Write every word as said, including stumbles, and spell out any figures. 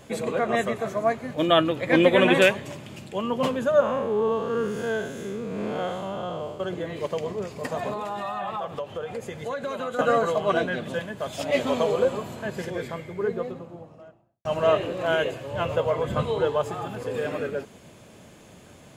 বিস্কুটটা নিয়ে দিত সবাইকে। অন্য অন্য কোনো বিষয় অন্য কোনো বিষয় করে গিয়ে আমি কথা বলবো, কথা বলবো তার দপ্তরে গিয়ে সেই বিষয় নিয়ে তার সঙ্গে কথা বলে সেক্ষেত্রে শান্তিপুরে যতটুকু আমরা আনতে পারবো শান্তিপুরের বাসের জন্য সেটাই আমাদের কাছে।